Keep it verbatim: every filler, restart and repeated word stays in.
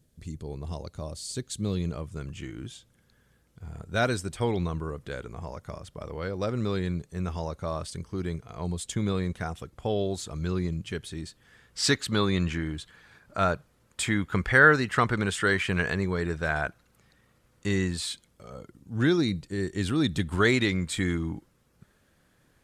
people in the Holocaust, six million of them Jews. Uh, that is the total number of dead in the Holocaust, by the way. eleven million in the Holocaust, including almost two million Catholic Poles, a million Gypsies, six million Jews. Uh, to compare the Trump administration in any way to that is uh, really is really degrading to